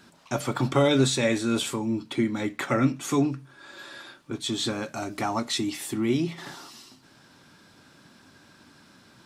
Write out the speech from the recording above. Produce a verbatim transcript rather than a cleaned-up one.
If I compare the size of this phone to my current phone, which is a, a Galaxy three,